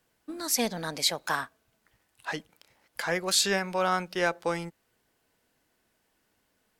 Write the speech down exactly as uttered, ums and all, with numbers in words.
どんな制度なんでしょうか。はい、介護支援ボランティアポイント